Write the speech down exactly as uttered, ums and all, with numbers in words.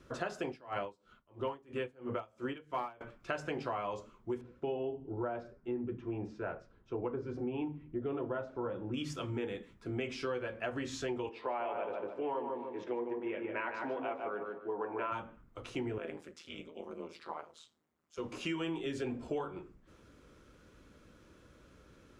testing trials, I'm going to give him about three to five testing trials with full rest in between sets. So what does this mean? You're going to rest for at least a minute to make sure that every single trial that is performed is going to be at maximal effort where we're not accumulating fatigue over those trials. So cueing is important.